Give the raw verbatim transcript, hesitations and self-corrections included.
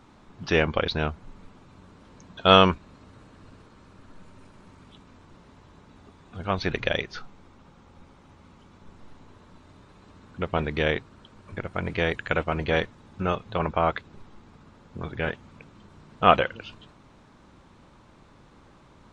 damn place now. Um, I can't see the gate. Gotta find the gate. Gotta find the gate. Gotta find the gate. No, don't want to park. Where's the gate? Oh, there it is.